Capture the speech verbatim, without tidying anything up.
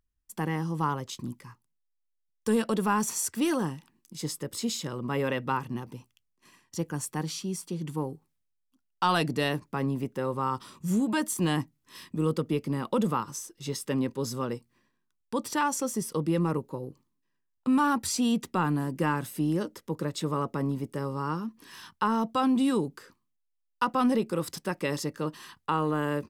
starého válečníka. To je od vás skvělé, že jste přišel, majore Barnaby, řekla starší z těch dvou. Ale kde, paní Viteová, vůbec ne. Bylo to pěkné od vás, že jste mě pozvali. Potřásl si s oběma rukou. Má přijít pan Garfield, pokračovala paní Viteová, a pan Duke. A pan Rycroft také řekl, ale